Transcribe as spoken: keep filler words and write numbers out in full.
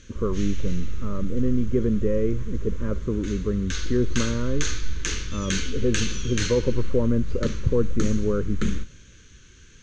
for a reason. Um, in any given day, it could absolutely bring tears to my eyes. Um, his his vocal performance up towards the end, where he